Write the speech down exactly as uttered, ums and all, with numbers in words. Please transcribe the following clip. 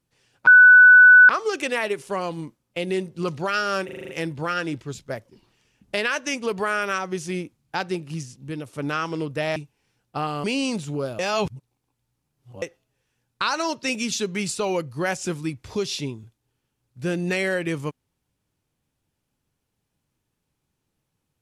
I'm looking at it from and then LeBron and Bronny perspective. And I think LeBron, obviously, I think he's been a phenomenal daddy. Um, means well. But I don't think he should be so aggressively pushing the narrative of